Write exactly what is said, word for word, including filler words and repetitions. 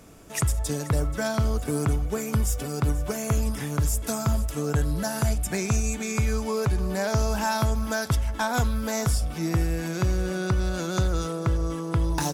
To the road, through the winds, through the rain, through the storm, through the night. Baby, you wouldn't know how much I miss you.